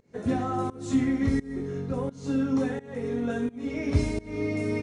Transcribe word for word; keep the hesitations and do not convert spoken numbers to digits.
飘去都是为了你。